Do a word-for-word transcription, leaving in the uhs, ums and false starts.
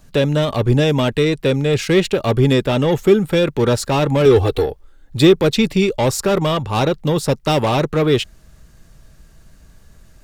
તેમના અભિનય માટે તેમને શ્રેષ્ઠ અભિનેતાનો ફિલ્મફેર પુરસ્કાર મળ્યો હતો, જે પછીથી ઓસ્કારમાં ભારતનો સત્તાવાર પ્રવેશ